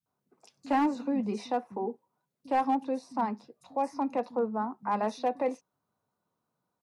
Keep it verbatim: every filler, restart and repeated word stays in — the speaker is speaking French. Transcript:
quinze rue des Chaffaud, quarante-cinq, trois cent quatre-vingts à La Chapelle-Saint-Jean